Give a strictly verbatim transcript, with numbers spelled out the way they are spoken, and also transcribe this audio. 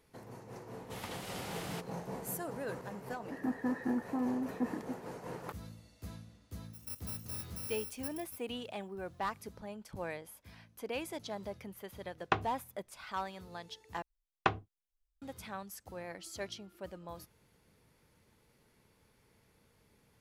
So rude, I'm filming. Day two in the city and we were back to playing tourists. Today's agenda consisted of the best Italian lunch ever. In the town square, searching for the most